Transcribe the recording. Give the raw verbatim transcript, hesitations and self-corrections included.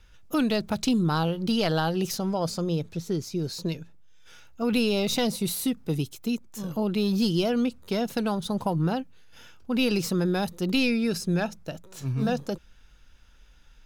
under ett par timmar delar liksom vad som är precis just nu. Och det känns ju superviktigt mm. och det ger mycket för de som kommer. Och det är liksom en möte, det är ju just mötet. Mm. mötet.